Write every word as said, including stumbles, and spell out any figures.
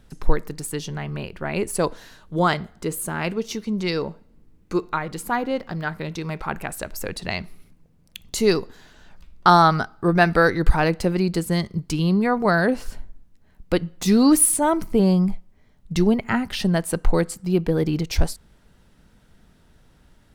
support the decision I made, right? So one, decide what you can do. I decided I'm not going to do my podcast episode today. Two, um, remember your productivity doesn't deem your worth, but do something, do an action that supports the ability to trust